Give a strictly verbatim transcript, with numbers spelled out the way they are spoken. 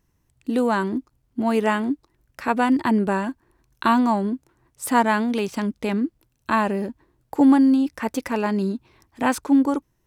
लुवां, मइरां, खाबान आनबा, आंगम, सारां लेइसांथेम आरो खुमोननि खाथि खालानि राजखुंगुर